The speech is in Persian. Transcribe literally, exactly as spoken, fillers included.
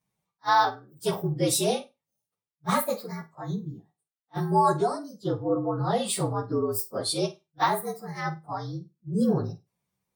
که خوب بشه وزنتون هم پایین میاد. مادامی که هورمون‌های شما درست باشه وزنتون هم پایین میمونه.